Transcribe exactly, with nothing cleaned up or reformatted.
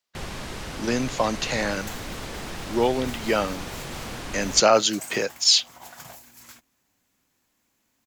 Lynn Fontanne, Roland Young, and ZaSu Pitts.